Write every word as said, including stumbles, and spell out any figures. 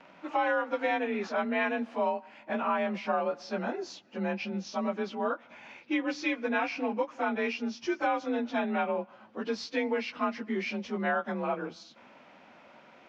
The Fire of the Vanities, A Man in Full, and I Am Charlotte Simmons, to mention some of his work. He received the National Book Foundation's two thousand ten Medal for Distinguished Contribution to American Letters.